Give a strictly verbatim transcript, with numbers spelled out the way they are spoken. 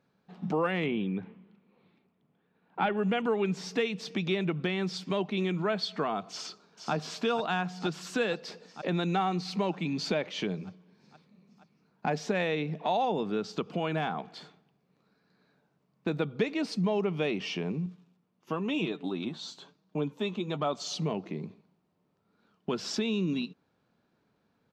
brain. I remember when states began to ban smoking in restaurants, I still asked to sit in the non-smoking section. I say all of this to point out that the biggest motivation, for me at least, when thinking about smoking, was seeing the